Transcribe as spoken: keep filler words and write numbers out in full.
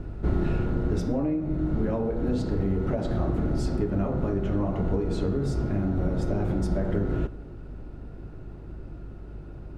This morning, we all witnessed a press conference given out by the Toronto Police Service and uh, Staff Inspector